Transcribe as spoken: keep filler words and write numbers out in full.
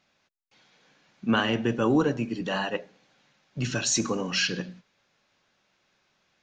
Ma ebbe paura di gridare, di farsi conoscere.